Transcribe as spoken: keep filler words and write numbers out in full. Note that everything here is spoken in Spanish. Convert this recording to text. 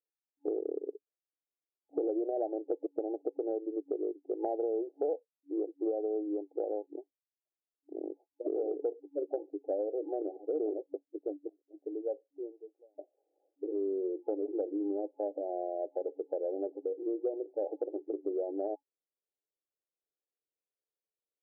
eh, se le viene a la mente que tenemos que tener el límite entre madre e hijo y empleado y empleador, ¿no? Este, es súper complicado manejar, ¿no? Porque en qué lugar tiendes a eh, poner la línea para, para separar una cosa. Yo ya en el trabajo, por ejemplo, se llama